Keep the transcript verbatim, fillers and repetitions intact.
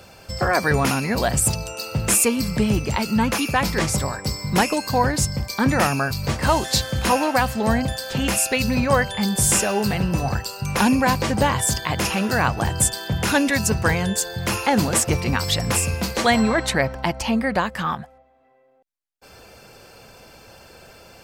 For everyone on your list. Save big at Nike Factory Store, Michael Kors, Under Armour, Coach, Polo Ralph Lauren, Kate Spade New York, and so many more. Unwrap the best at Tanger Outlets. Hundreds of brands, endless gifting options. Plan your trip at Tanger dot com.